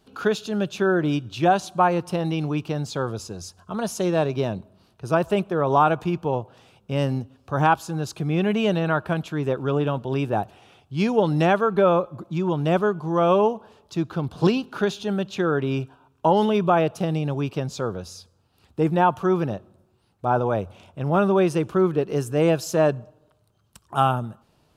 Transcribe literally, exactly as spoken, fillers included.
Christian maturity just by attending weekend services. I'm going to say that again because I think there are a lot of people in perhaps in this community and in our country that really don't believe that. You will never go, you will never grow to complete Christian maturity only by attending a weekend service. They've now proven it, by the way. And one of the ways they proved it is they have said, um,